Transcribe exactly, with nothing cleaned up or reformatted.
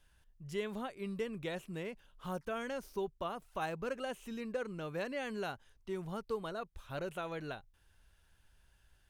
जेव्हा इंडेन गॅसने हाताळण्यास सोपा फायबरग्लास सिलिंडर नव्याने आणला तेव्हा तो मला फारच आवडला.